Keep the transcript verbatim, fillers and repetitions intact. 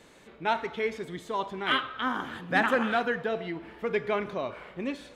Not the case as we saw tonight. Uh-uh, That's nah. another W for the gun club. And this